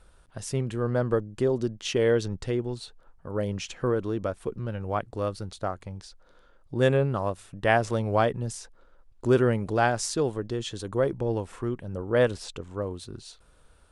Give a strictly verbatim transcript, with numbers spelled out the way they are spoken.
I seemed to remember gilded chairs and tables, arranged hurriedly by footmen in white gloves and stockings, linen of dazzling whiteness, glittering glass silver dishes, a great bowl of fruit, and the reddest of roses.